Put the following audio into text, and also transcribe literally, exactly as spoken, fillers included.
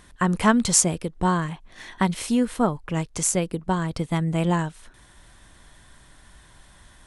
I'm come to say goodbye, and few folk like to say goodbye to them they love.